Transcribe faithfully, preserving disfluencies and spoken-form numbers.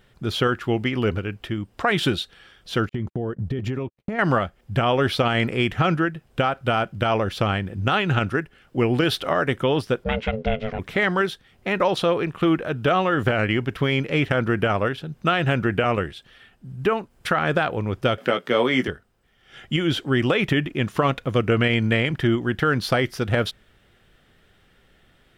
The search will be limited to prices. Searching for digital camera, dollar sign eight hundred, dot, dot, dollar sign nine hundred will list articles that mention digital cameras and also include a dollar value between eight hundred dollars and nine hundred dollars. Don't try that one with DuckDuckGo either. Use related in front of a domain name to return sites that have